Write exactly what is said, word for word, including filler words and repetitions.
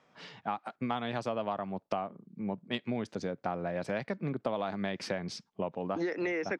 Ja mä en ole ihan sata varma, mutta, mutta muistaisin, että tälleen. Ja se ehkä niin kuin, tavallaan ihan make sense lopulta. Ja, niin, se,